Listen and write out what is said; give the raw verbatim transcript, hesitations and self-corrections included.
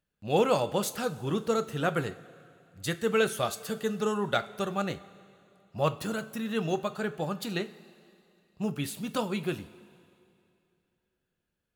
ମୋର ଅବସ୍ଥା ଗୁରୁତର ଥିଲାବେଳେ ଯେତେବେଳେ ସ୍ୱାସ୍ଥ୍ୟକେନ୍ଦ୍ରରୁ ଡାକ୍ତରମାନେ ମଧ୍ୟରାତ୍ରିରେ ମୋ ପାଖରେ ପହଞ୍ଚିଲେ, ମୁଁ ବିସ୍ମିତ ହୋଇଗଲି।